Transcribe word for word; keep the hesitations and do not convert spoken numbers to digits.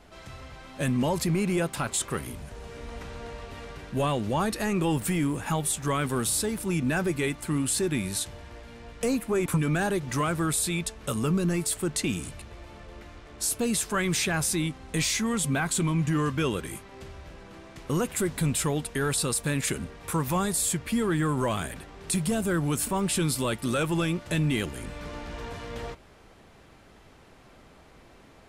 and multimedia touchscreen. While wide-angle view helps drivers safely navigate through cities, eight-way pneumatic driver's seat eliminates fatigue. Space frame chassis assures maximum durability. Electric-controlled air suspension provides superior ride, together with functions like leveling and kneeling.